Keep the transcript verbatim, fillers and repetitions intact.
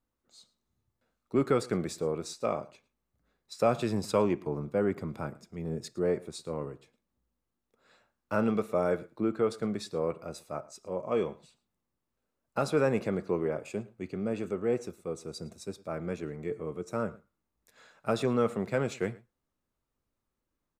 Glucose can be stored as starch. Starch is insoluble and very compact, meaning it's great for storage. And number five, glucose can be stored as fats or oils. As with any chemical reaction, we can measure the rate of photosynthesis by measuring it over time. As you'll know from chemistry,